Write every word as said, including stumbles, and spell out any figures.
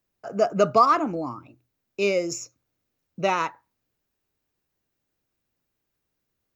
the, the bottom line is that